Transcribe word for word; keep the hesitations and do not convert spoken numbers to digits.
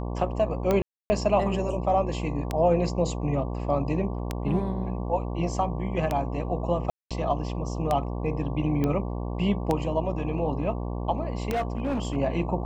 Tabii tabii öyle. Mesela Evet. hocalarım falan da şey dedi. Aa Enes nasıl bunu yaptı falan dedim. Bilmiyorum. Hani Hmm. o insan büyüyor herhalde. Okula falan şey alışması mı artık nedir bilmiyorum. Bir bocalama dönemi oluyor. Ama şeyi hatırlıyor musun ya ilkokul